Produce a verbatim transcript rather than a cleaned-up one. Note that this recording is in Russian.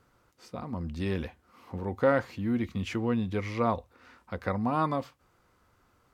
В самом деле, в руках Юрик ничего не держал, а карманов